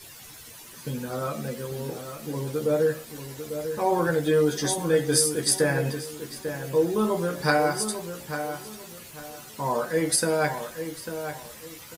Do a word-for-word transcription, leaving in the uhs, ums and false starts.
clean that up, make it a little, a little bit better. A little bit better. All we're gonna do is just make this extend, extend a little bit past our egg sac.